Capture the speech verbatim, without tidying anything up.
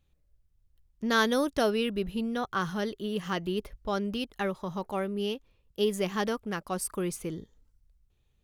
নানৌতৱীৰ বিভিন্ন আহল ই হাদিথ পণ্ডিত আৰু সহকৰ্মীয়ে এই জেহাদক নাকচ কৰিছিল।